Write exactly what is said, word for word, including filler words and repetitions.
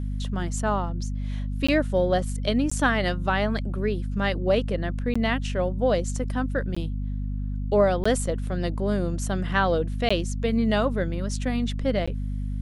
my sobs, fearful lest any sign of violent grief might waken a preternatural voice to comfort me, or elicit from the gloom some hallowed face bending over me with strange pity.